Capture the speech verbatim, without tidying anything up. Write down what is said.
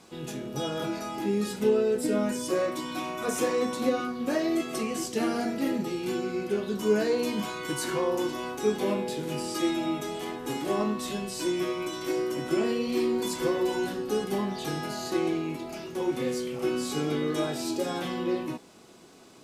To her, these words I said, I said, young maid, do you stand in need of the grain that's called the wanton seed? The wanton seed, the grain that's called the wanton seed. Oh yes, kind sir, I stand in